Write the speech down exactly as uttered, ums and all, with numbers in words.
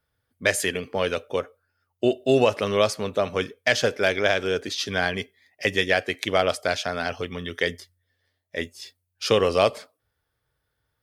beszélünk majd akkor. Ó- óvatlanul azt mondtam, hogy esetleg lehet olyat is csinálni egy-egy játék kiválasztásánál, hogy mondjuk egy, egy sorozat,